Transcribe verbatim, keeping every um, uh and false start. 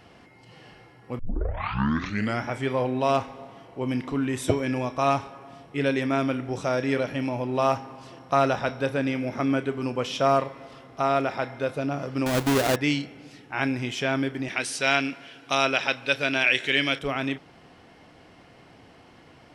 بما حفظه الله ومن كل سوء وقاه إلى الإمام البخاري رحمه الله قال: حدثني محمد بن بشار قال حدثنا ابن أبي عدي عن هشام بن حسان قال حدثنا عكرمة عن